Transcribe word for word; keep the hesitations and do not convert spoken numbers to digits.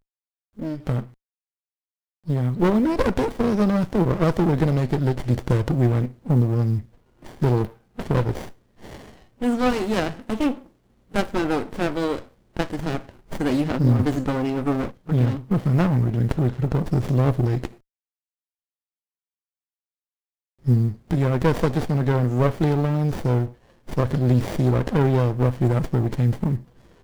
Mm. But yeah, well, we made it a bit further than I thought. I thought we were going to make it literally to there, but we went on the wrong little further. There's a lot of, yeah, I think that's why I wrote travel at the top, so that you have more yeah. visibility over what we're yeah. doing. Well, that one we're doing, so we could have got to this lava lake. Mm. But yeah, I guess I just want to go in roughly a line, so, so I can at least see like, oh yeah, roughly that's where we came from.